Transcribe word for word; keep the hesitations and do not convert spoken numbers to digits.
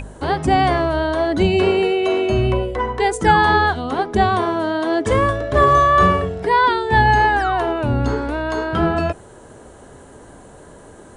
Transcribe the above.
tell me the star doesn't like color.